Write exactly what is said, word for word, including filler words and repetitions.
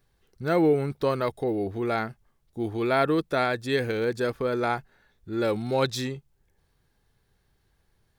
Ne wò ŋutɔ nèkɔ wò ʋu la, ku ʋu la ɖo ta dziehe ɣedzeƒe la le mɔ dzi.